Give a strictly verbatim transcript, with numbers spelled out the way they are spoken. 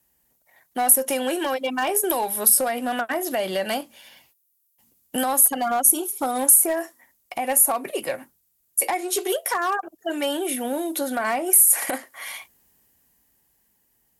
Nossa, eu tenho um irmão, ele é mais novo, eu sou a irmã mais velha, né? Nossa, na nossa infância era só briga. A gente brincava também juntos, mas